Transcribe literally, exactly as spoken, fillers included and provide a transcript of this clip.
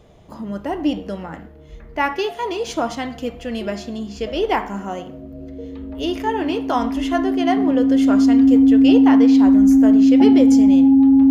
ক্ষমতা বিদ্যমান, তাকে এখানে শ্মশান ক্ষেত্র নিবাসিনী হিসেবেই দেখা হয়। এই কারণে তন্ত্র সাধকেরা মূলত শ্মশান ক্ষেত্রকেই তাদের সাধনস্থল হিসেবে বেছে নেন।